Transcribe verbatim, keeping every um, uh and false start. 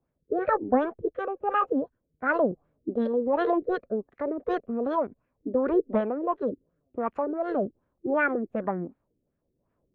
ᱤᱧ ᱫᱚ ᱵᱟᱹᱧ ᱴᱷᱤᱠᱟᱹ ᱞᱮᱫᱟ ᱡᱮ ᱟᱞᱮ ᱰᱮᱞᱤᱵᱷᱟᱨᱤ ᱞᱟᱹᱜᱤᱫ ᱚᱠᱛᱚ ᱱᱟᱹᱯᱤᱛ ᱟᱞᱮᱭᱟᱜ ᱫᱩᱨᱤᱵ ᱵᱮᱱᱟᱣ ᱞᱟᱹᱜᱤᱫ ᱠᱟᱸᱪᱟᱢᱟᱞ ᱞᱮ ᱧᱟᱢᱟ ᱥᱮ ᱵᱟᱝ।